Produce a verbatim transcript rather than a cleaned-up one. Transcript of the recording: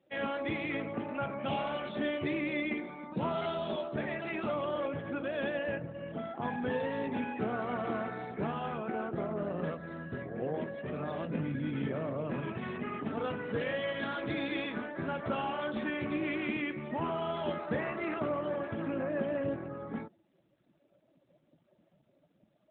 Na kaženi popelilo sve, Amerika, Kanada, Australija. Rasejani, nataženi, popelilo sve.